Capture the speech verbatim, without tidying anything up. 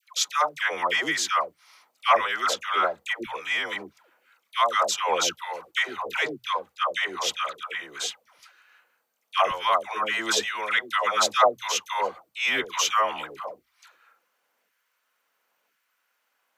Stankengo-divisa armé Kiponiemi, Agatsolesko, Piho Tritto tai Piho Startodives. Arvakunodives juon rikkavana stakkosko, Ieko Samlipa.